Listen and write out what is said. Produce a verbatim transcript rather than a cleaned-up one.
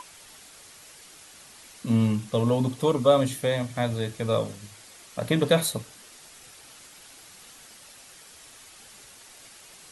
امم طب لو دكتور بقى مش فاهم حاجة زي كده أو... أكيد بتحصل.